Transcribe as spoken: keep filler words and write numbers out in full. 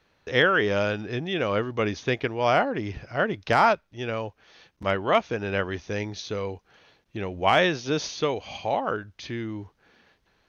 area, and, and you know, everybody's thinking, well, I already I already got, you know, my rough in and everything, so, you know, why is this so hard to